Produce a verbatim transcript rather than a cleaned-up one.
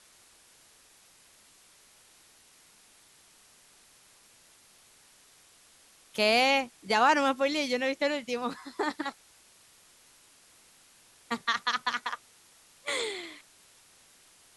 ¿Qué? Ya va, no me spoileé, yo no he visto el último.